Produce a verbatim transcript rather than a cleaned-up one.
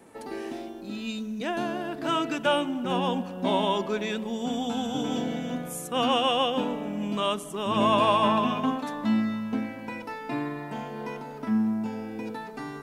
И некогда нам оглянуться назад.